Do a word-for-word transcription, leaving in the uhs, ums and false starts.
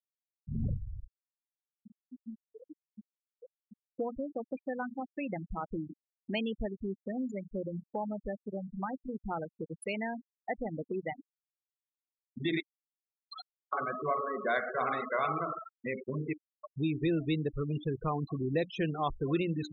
Supporters of the Sri Lanka Freedom Party. Many politicians, including former President Maithripala Sirisena, attended the event. We will win the provincial council election after winning this